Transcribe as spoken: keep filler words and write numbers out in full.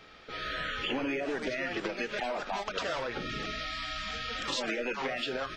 One of the other advantages of this helicopter. Momentarily. One of the other advantages.